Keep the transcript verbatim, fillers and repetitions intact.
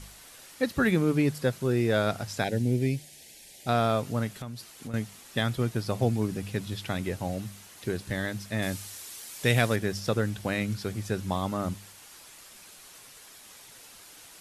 It's a pretty good movie. It's definitely uh, a sadder movie uh, when it comes when it down to it, because the whole movie the kid's just trying to get home to his parents, and they have like this southern twang. So he says "mama."